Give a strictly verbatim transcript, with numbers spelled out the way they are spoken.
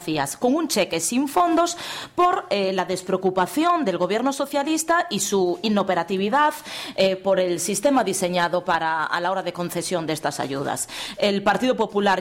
con un cheque sin fondos por eh, la despreocupación del gobierno socialista y su inoperatividad eh, por el sistema diseñado para a la hora de concesión de estas ayudas. El Partido Popular